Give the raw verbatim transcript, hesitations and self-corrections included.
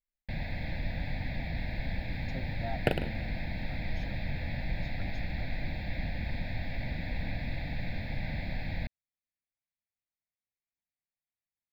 Take that.